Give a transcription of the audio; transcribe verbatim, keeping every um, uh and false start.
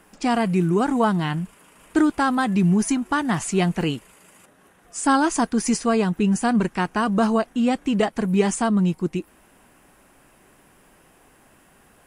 cara di luar ruangan, terutama di musim panas yang terik. Salah satu siswa yang pingsan berkata bahwa ia tidak terbiasa mengikuti